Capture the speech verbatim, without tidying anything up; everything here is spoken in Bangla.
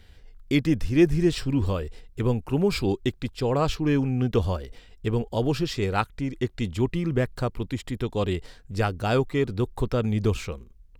এটি ধীরে ধীরে শুরু হয় এবং ক্রমশ একটি চড়া সুরে উন্নীত হয় এবং অবশেষে রাগটির একটি জটিল ব্যাখ্যা প্রতিষ্ঠিত করে, যা গায়কের দক্ষতার নিদর্শন।